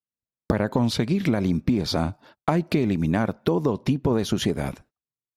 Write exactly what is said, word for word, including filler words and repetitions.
Para conseguir la limpieza hay que eliminar todo tipo de suciedad.